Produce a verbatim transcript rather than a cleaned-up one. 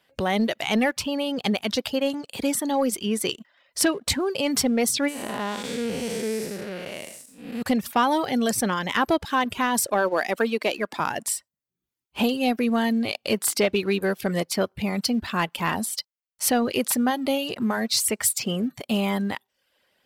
blend of entertaining and educating, it isn't always easy. So tune into Mystery. You can follow and listen on Apple Podcasts or wherever you get your pods. Hey everyone, it's Debbie Reber from the Tilt Parenting Podcast. So it's Monday, March sixteenth, and